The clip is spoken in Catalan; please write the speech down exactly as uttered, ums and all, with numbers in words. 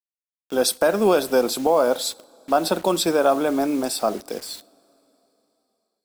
Les pèrdues dels bòers van ser considerablement més altes.